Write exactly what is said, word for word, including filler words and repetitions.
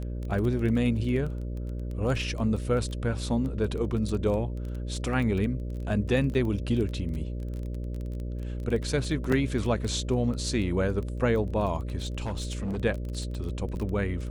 I will remain here, rush on the first person that opens the door, strangle him, and then they will guillotine me. But excessive grief is like a storm at sea where the frail bark is tossed from the depths to the top of the wave.